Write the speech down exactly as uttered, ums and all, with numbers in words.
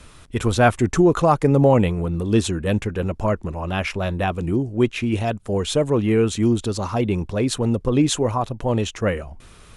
It was after two o'clock in the morning when the lizard entered an apartment on Ashland Avenue, which he had for several years used as a hiding place when the police were hot upon his trail.